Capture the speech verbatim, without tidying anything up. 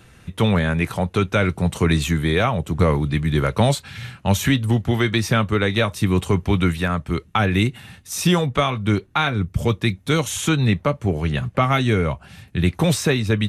Et un écran total contre les U V A, en tout cas au début des vacances. Ensuite, vous pouvez baisser un peu la garde si votre peau devient un peu hâlée. Si on parle de hâle protecteur, ce n'est pas pour rien. Par ailleurs, les conseils habituels